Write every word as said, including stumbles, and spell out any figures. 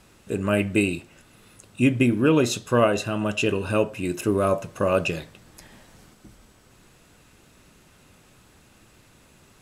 it might be, you'd be really surprised how much it'll help you throughout the project.